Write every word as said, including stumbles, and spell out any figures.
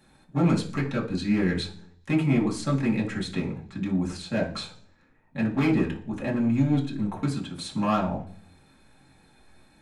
Wemyss pricked up his ears, thinking it was something interesting to do with sex, and waited with an amused, inquisitive smile.